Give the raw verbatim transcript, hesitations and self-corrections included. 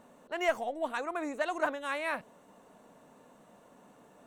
แล้วเนี่ยของกูหายกูต้องไปพรีเซนต์แล้วกูทำยังไงอะ